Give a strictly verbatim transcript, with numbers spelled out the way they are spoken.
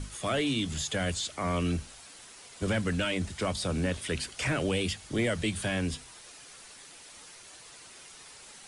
five starts on November ninth. It drops on Netflix. Can't wait. We are big fans.